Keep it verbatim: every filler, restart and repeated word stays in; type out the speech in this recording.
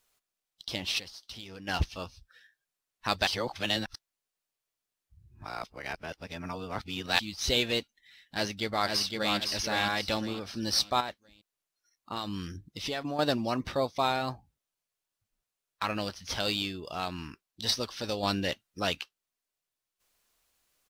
Can't stress to you enough of how bad you're opening. Wow, I got bad like I'm gonna lose be left. You save it as a gearbox, as a gearbox range, S I I, don't move it from this spot. Um, if you have more than one profile, I don't know what to tell you. Um, just look for the one that like